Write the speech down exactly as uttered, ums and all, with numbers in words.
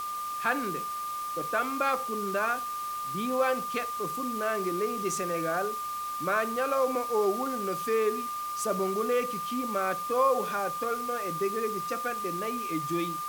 hande to Tambacounda diwan keɗɗo funnange leydi Sénégal ma ñalawma o wul no feewi sabu nguleki kima tow ha tolno e degré ji capanɗe nayi e joyi